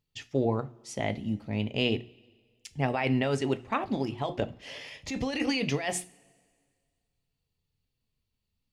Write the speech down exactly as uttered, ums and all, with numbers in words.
for said Ukraine aid. Now, Biden knows it would probably help him to politically address